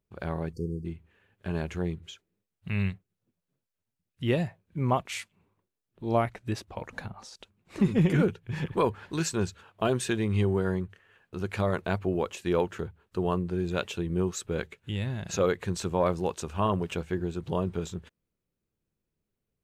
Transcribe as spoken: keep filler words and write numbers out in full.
of our identity and our dreams. Mm. Yeah, much like this podcast. Good. Well, listeners, I'm sitting here wearing the current Apple Watch, the Ultra, the one that is actually mil-spec. Yeah. So it can survive lots of harm, which I figure as a blind person